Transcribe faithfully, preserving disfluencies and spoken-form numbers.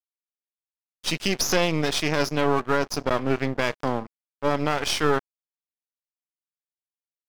She keeps saying that she has no regrets about moving back home, but I'm not sure